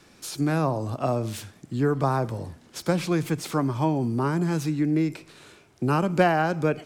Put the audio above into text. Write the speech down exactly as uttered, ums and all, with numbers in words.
smell of your Bible, especially if it's from home. Mine has a unique, not a bad, but